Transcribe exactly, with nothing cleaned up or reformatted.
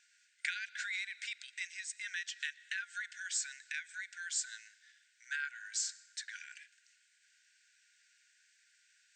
God created people in his image, and every person, every person matters to God.